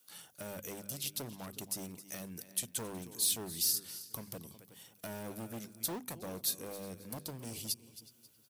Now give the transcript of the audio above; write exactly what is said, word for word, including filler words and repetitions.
uh, a digital marketing and tutoring service company. Uh, we will talk about uh, not only his